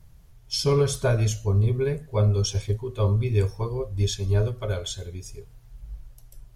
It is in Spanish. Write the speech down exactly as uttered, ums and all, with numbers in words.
Solo está disponible cuando se ejecuta un videojuego diseñado para el servicio.